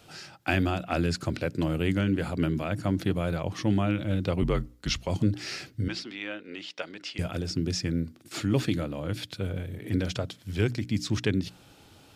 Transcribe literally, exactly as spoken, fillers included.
einmal alles komplett neu regeln. Wir haben im Wahlkampf, wir beide auch schon mal äh, darüber gesprochen. Müssen wir nicht, damit hier alles ein bisschen fluffiger läuft, äh, in der Stadt wirklich die Zuständigkeit